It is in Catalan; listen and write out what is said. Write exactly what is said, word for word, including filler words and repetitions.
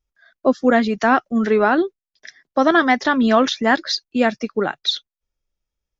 o foragitar un rival, poden emetre miols llargs i articulats.